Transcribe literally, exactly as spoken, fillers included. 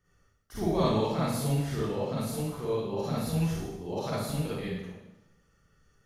柱冠罗汉松是罗汉松科罗汉松属罗汉松的变种。